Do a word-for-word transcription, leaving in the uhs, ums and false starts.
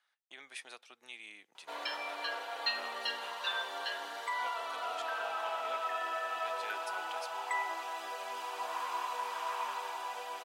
i my byśmy zatrudnili dziennikarza, kogoś, kogokolwiek, będzie cały czas